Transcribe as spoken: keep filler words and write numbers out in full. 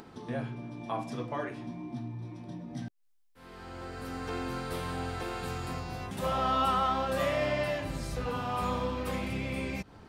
yeah, off to the party.